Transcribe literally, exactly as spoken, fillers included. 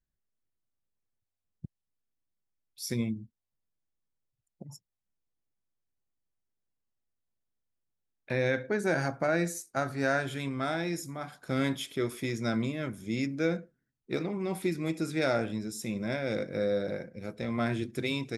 Sim. É, pois é, rapaz, a viagem mais marcante que eu fiz na minha vida, eu não, não fiz muitas viagens, assim, né? É, já tenho mais de trinta